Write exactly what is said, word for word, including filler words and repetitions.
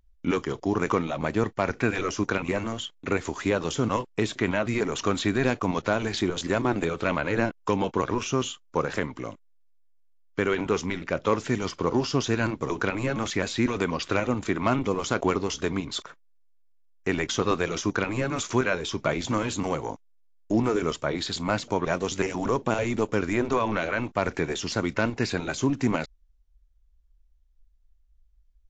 Lo que ocurre con la mayor parte de los ucranianos, refugiados o no, es que nadie los considera como tales y los llaman de otra manera, como prorrusos, por ejemplo. Pero en dos mil catorce los prorrusos eran proucranianos y así lo demostraron firmando los acuerdos de Minsk. El éxodo de los ucranianos fuera de su país no es nuevo. Uno de los países más poblados de Europa ha ido perdiendo a una gran parte de sus habitantes en las últimas